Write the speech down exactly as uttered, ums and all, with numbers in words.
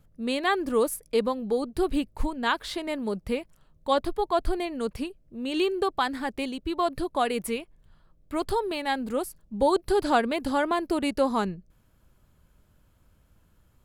Menandros এবং বৌদ্ধ ভিক্ষু নাগসেনের মধ্যে কথোপকথনের নথি মিলিন্দ পানহাতে লিপিবদ্ধ করে যে, প্রথম মেনান্দ্রোস বৌদ্ধধর্মে ধর্মান্তরিত হন।